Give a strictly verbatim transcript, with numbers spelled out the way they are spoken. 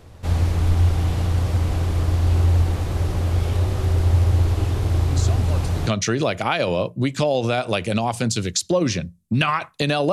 In some parts of the country, like Iowa, we call that like an offensive explosion. Not in L A.